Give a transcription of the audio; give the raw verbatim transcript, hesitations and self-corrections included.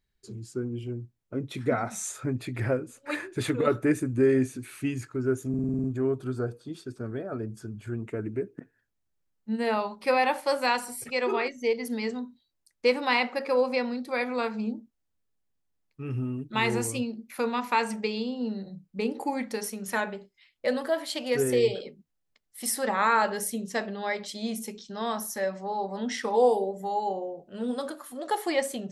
Sim, Sanji. Antigás, antigás. Você chegou a Muito. ter C Ds físicos assim de outros artistas também, além de Sandy Júnior e K L B? Não, que eu era fãzaça, assim, eram mais eles mesmo. Teve uma época que eu ouvia muito Avril Lavigne, Uhum, mas boa. assim, foi uma fase bem, bem curta, assim, sabe? Eu nunca cheguei a Sei. ser fissurada, assim, sabe, num artista que, nossa, eu vou, vou num show, vou. Nu- Nunca, nunca fui assim,